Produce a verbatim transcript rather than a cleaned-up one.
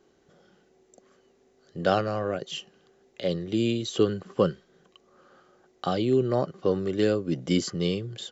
Danaraj and Lee Shu Fen are you not familiar with these names?